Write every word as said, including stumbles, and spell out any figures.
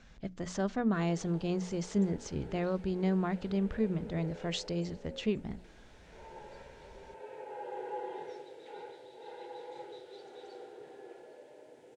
If the sulfur-miasm gains the ascendancy, there will be no marked improvement during the first days of the treatment.